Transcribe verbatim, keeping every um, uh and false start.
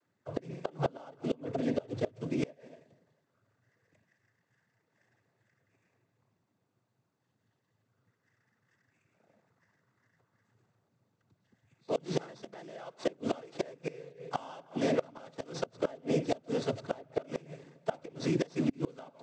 cerita mana belum kita baca dia. So जाने से पहले आपसे गुजारिश है कि आप मेरा हमारा चैनल सब्सक्राइब नहीं किया तो सब्सक्राइब कर लें ताकि मज़ीद ऐसी वीडियोज़ आप